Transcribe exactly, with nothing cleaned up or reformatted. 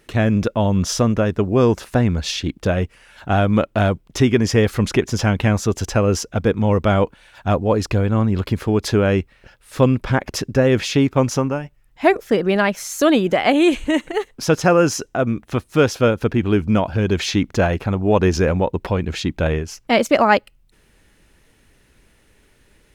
weekend on Sunday, the world-famous Sheep Day. Um, uh, Tegan is here from Skipton Town Council to tell us a bit more about uh, what is going on. Are you looking forward to a fun-packed day of sheep on Sunday? Hopefully it'll be a nice sunny day. So tell us, um, for first, for, for people who've not heard of Sheep Day, kind of what is it and what the point of Sheep Day is? Uh, it's a bit like